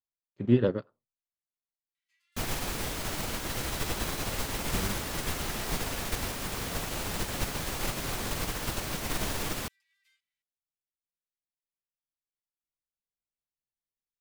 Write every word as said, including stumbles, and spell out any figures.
كبيرة بقى. إمم.